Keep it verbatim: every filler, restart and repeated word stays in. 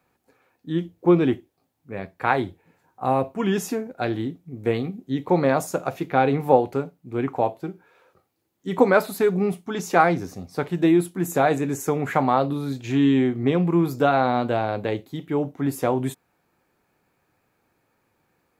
E quando ele é, cai, a polícia ali vem e começa a ficar em volta do helicóptero. E começam a ser alguns policiais, assim. Só que daí os policiais, eles são chamados de membros da, da, da equipe ou policial do